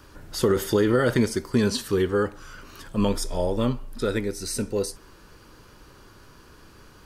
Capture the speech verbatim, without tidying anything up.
sort of flavor. I think it's the cleanest flavor amongst all of them. So I think it's the simplest.